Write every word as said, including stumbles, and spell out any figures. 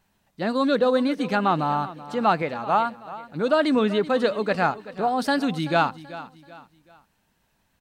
ရန်ကုန်မြို့တော်ဝင်နေစီခမ်းမမှာကျင်းပခဲ့တာပါအမျိုးသားဒီမိုကရေစီအဖွဲ့ချုပ်ဥက္ကဋ္ဌဒေါ်အောင်ဆန်းစုကြည်က